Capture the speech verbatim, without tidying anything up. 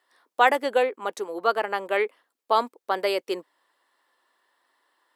படகுகள் மற்றும் உபகரணங்கள் பம்ப் பந்தயத்தின்